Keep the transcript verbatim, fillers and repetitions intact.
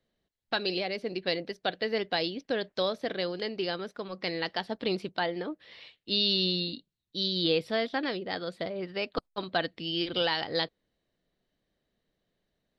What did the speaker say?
familiares en diferentes partes del país, pero todos se reúnen, digamos, como que en la casa principal, ¿no? Y, y eso es la Navidad, o sea, es de co- compartir la, la